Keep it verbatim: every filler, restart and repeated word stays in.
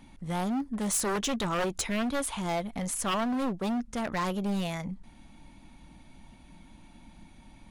Then the soldier dolly turned his head and solemnly winked at Raggedy Ann.